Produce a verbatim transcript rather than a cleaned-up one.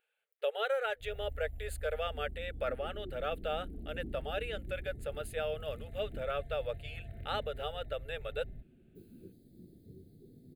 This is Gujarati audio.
તમારા રાજ્યમાં પ્રેક્ટિસ કરવા માટે પરવાનો ધરાવતા અને તમારી અંતર્ગત સમસ્યાઓનો અનુભવ ધરાવતા વકીલ આ બધામાં તમને મદદ